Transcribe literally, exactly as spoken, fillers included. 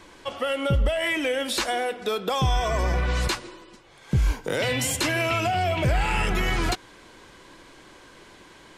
Up and the bailiffs at the door, and still I'm hanging.